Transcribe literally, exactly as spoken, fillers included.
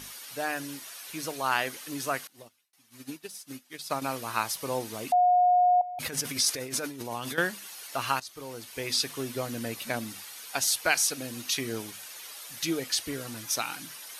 then he's alive, and he's like, look, you need to sneak your son out of the hospital right because if he stays any longer, the hospital is basically going to make him a specimen to do experiments on.